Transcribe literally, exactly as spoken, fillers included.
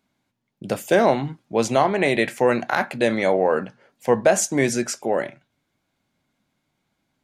The film was nominated for an Academy Award for Best Music Scoring.